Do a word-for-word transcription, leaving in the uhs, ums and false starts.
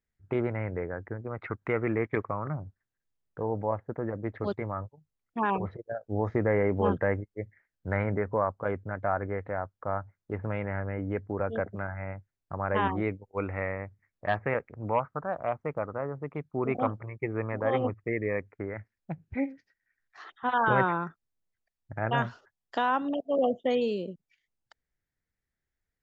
छुट्टी भी नहीं देगा, क्योंकि मैं छुट्टी अभी ले चुका हूँ ना। तो वो बॉस से तो जब भी वो छुट्टी मांगू, हाँ वो सीधा वो सीधा यही हाँ। बोलता है कि नहीं देखो, आपका इतना टारगेट है, आपका इस महीने हमें ये पूरा हम्म, करना है, हमारा हाँ ये गोल है। ऐसे बॉस पता है ऐसे करता है जैसे कि पूरी वो कंपनी की जिम्मेदारी वो मुझ पे ही दे रखी है। समझ, हाँ। है का, ना। काम में तो वैसे ही है।